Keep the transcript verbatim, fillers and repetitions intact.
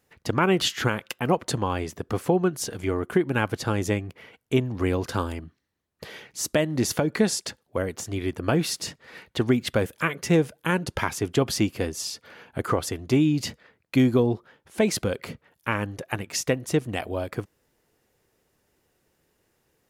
to manage, track, and optimize the performance of your recruitment advertising in real time. Spend is focused where it's needed the most to reach both active and passive job seekers across Indeed, Google, Facebook, and an extensive network of